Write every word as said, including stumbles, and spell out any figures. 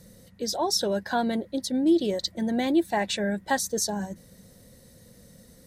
is also a common intermediate in the manufacture of pesticides.